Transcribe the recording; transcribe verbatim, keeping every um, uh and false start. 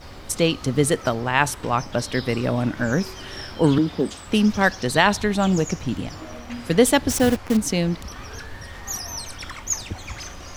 state to visit the last blockbuster video on Earth, or research theme park disasters on Wikipedia. For this episode of Consumed,